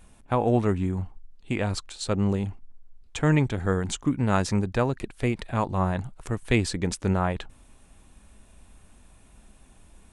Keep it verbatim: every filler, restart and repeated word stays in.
"How old are you?" he asked suddenly, turning to her and scrutinizing the delicate faint outline of her face against the night.